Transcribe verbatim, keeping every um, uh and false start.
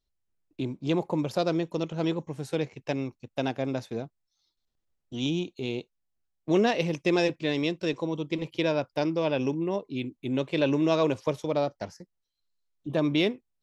y, y hemos conversado también con otros amigos profesores que están, que están acá en la ciudad. Y eh, una es el tema del planeamiento, de cómo tú tienes que ir adaptando al alumno y, y no que el alumno haga un esfuerzo para adaptarse. Y también